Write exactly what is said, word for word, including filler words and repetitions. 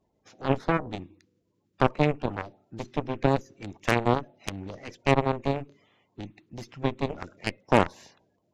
also been talking to my distributors in China, and we are experimenting with distributing at cost.